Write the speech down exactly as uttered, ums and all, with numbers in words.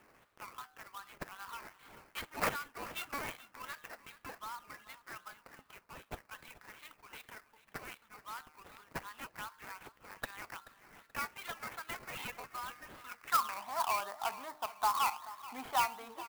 कहाँ करवाने जा रहा है। इस निशानदेही में गोरखपुर में युवा मंदिर प्रबंधन के बीच अधिग्रहण को लेकर हुए विवाद को सुलझाने का प्रयास किया जाएगा। काफी लंबे समय से ये विवाद सुलझा में है और अगले सप्ताह निशानदेही